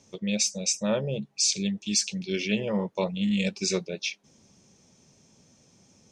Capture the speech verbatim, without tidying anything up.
совместно с нами, с олимпийским движением в выполнении этой задачи.